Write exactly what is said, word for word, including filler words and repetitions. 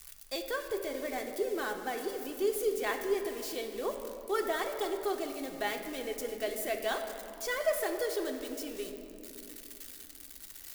Account తెరవడానికి మా అబ్బాయి విదేశీ జాతీయత విషయంలో ఓ దారి కనుక్కోగలిగిన బ్యాంక్ మేనేజర్ని కలిశాక చాలా సంతోషం అనిపించింది.